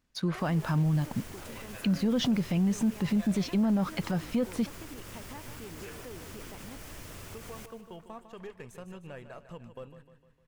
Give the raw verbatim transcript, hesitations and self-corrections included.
zu vor ein paar Monaten. In syrischen Gefängnissen befinden sich immer noch etwa vierzig Cơ quan công tố Pháp cho biết cảnh sát nước này đã thẩm vấn